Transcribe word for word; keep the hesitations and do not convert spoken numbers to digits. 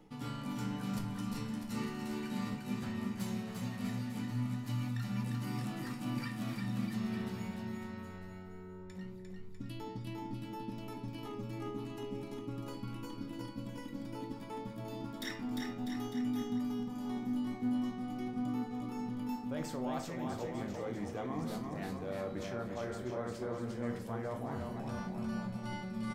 Thanks for watching. I hope you enjoyed these demos, and uh, be sure and call your Sweetwater sales engineer to find out more.